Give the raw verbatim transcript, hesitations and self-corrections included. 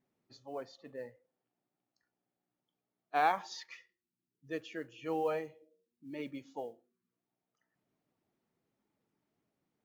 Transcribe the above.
His voice today. Ask that your joy may be full.